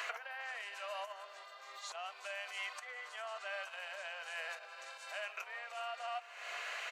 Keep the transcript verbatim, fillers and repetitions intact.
San Benitiño del Ere, en Ribadavia.